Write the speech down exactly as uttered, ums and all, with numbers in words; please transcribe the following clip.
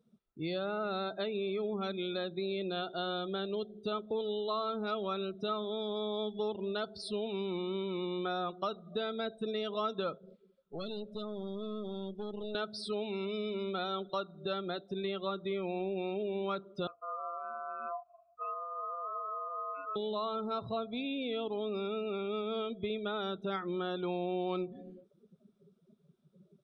يا أيها الذين آمنوا اتقوا الله ولتنظر نفس ما قدمت لغد ولتنظر نفس ما قدمت لغد واتقوا الله خبير بما تعملون